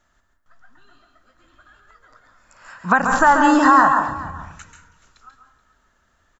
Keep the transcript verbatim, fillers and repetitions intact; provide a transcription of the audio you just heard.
Варсалиха.